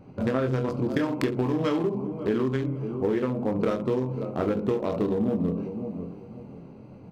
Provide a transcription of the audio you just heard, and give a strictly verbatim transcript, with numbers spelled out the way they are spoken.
de esta construcción, que por un euro eluden o ir a un contrato abierto a todo el mundo.